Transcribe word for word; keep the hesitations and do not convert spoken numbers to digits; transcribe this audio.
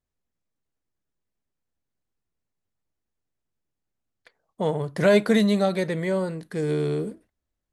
어, 드라이 클리닝 하게 되면 그